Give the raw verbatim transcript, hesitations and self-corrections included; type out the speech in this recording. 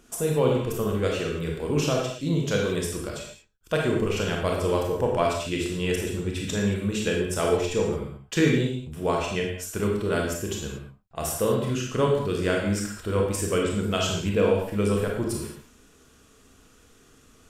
Z tej woli postanowiła się nie poruszać i niczego nie stukać. W takie uproszczenia bardzo łatwo popaść, jeśli nie jesteśmy wyćwiczeni w myśleniu całościowym, czyli właśnie strukturalistycznym. A stąd już krok do zjawisk, które opisywaliśmy w naszym wideo Filozofia kuców.